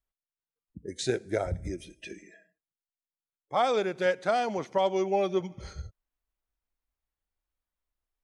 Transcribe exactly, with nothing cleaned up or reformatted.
except God gives it to you. Pilate at that time was probably one of the